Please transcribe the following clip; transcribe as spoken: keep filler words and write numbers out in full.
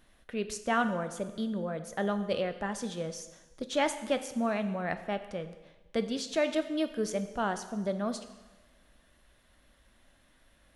creeps downwards and inwards along the air passages, the chest gets more and more affected. The discharge of mucus and pus from the nostrils